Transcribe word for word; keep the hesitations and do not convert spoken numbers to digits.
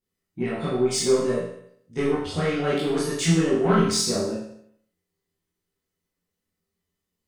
you know, a couple weeks ago that they were playing like it was the two-minute warning still.